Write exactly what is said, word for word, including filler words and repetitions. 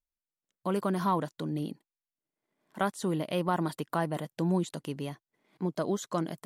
Oliko ne haudattu niin? Ratsuille ei varmasti kaiverrettu muistokiviä, mutta uskon, että